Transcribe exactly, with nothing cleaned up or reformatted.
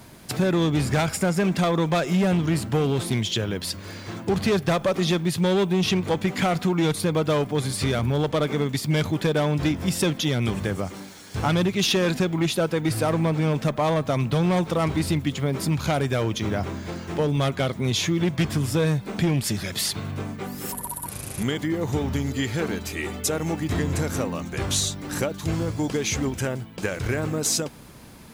სფეროების გახსნაზე მთავრობა იანვრის ბოლოს იმსჯელებს. ურთიერთდაპატიჟების მოლოდინში მყოფი ქართული ოცნება და ოპოზიცია მოლაპარაკებების მეხუთე რაუნდი ისევ ჭიანურდება. ამერიკის შეერთებული შტატების წარმომადგენელთა პალატამ დონალდ ტრამპის იმპიჩმენტს მხარი დაუჭირა. პოლ მაკ-კარტნის შვილი ბითლზე ფილმს იღებს. მედია ჰოლდინგი ჰერეთი წარმოგიდგენთ ახალ ამბებს ხათუნა გოგაშვილთან და რამასა